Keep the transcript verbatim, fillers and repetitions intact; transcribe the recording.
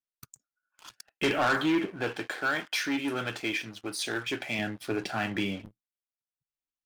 It argued that the current treaty limitations would serve Japan for the time being.